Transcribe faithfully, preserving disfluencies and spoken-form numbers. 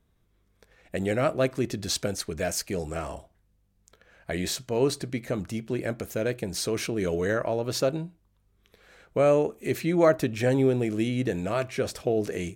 And you're not likely to dispense with that skill now. Are you supposed to become deeply empathetic and socially aware all of a sudden? Well, if you are to genuinely lead and not just hold a